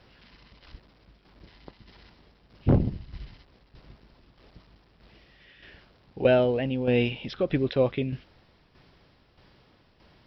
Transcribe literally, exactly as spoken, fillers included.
Well, anyway, it's got people talking.